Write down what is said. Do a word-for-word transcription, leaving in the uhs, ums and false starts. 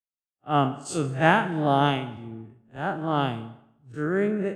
Um, so that line, dude, that line, during the